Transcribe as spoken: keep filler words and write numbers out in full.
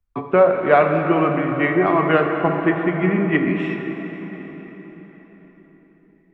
Çok da yardımcı olabileceğini ama biraz komplekse girince iş